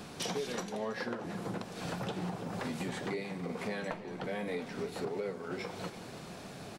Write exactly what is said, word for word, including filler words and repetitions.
fitting washer. You just gain mechanical advantage with the levers.